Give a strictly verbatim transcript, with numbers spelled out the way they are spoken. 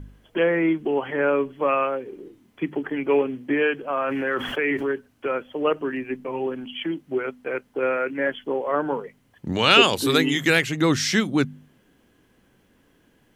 They will have, uh, people can go and bid on their favorite uh, celebrity to go and shoot with at the uh, Nashville Armory. Wow, so, so then you can actually go shoot with